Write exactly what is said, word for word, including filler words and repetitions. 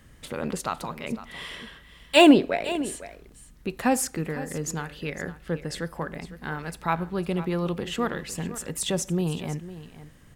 for them to stop talking. Stop talking. Anyways, Anyways, because Scooter because is not here, is not for, here this recording, for this recording, um, it's probably going to be a little bit shorter since it's just me, and